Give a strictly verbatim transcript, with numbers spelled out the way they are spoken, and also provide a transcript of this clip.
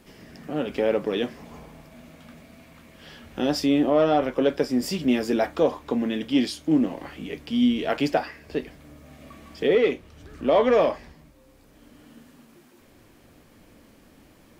Ahora que era por allá. Ah, sí, ahora recolectas insignias de la C O G como en el Gears uno. Y aquí, aquí está. Sí, sí, logro.